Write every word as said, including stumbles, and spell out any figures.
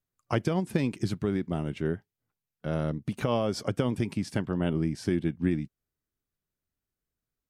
I don't think is a brilliant manager um, because I don't think he's temperamentally suited really